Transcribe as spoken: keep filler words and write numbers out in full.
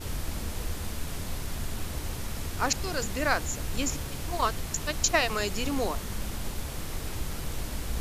А что разбираться, если дерьмо, оно нескончаемое дерьмо?